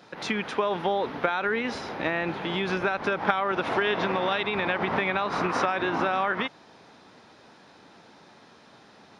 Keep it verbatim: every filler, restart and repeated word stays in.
Two twelve volt batteries, and he uses that to power the fridge and the lighting and everything else inside his uh, R V.